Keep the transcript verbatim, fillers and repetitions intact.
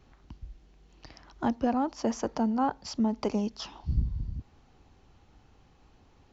операция сатана смотреть